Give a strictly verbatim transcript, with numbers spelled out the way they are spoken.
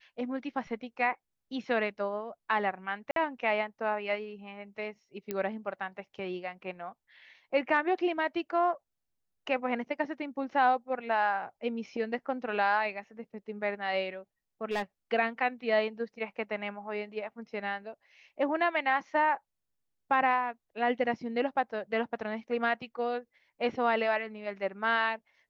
Es multifacética y sobre todo alarmante, aunque hayan todavía dirigentes y figuras importantes que digan que no. El cambio climático, que pues en este caso está impulsado por la emisión descontrolada de gases de efecto invernadero, por la gran cantidad de industrias que tenemos hoy en día funcionando, es una amenaza para la alteración de los, de los patrones climáticos. Eso va a elevar el nivel del mar,